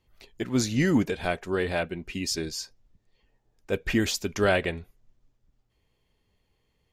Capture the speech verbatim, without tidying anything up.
It was you that hacked Rahab in pieces, that pierced the dragon.